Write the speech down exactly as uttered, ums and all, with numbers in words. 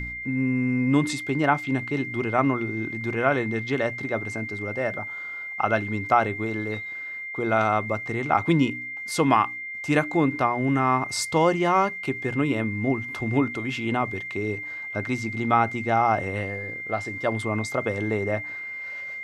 mh, non si spegnerà fino a che dureranno, durerà l'energia elettrica presente sulla Terra ad alimentare quelle, quella batteria là. Quindi insomma ti racconta una storia che per noi è molto molto vicina, perché la crisi climatica è, la sentiamo sulla nostra pelle ed è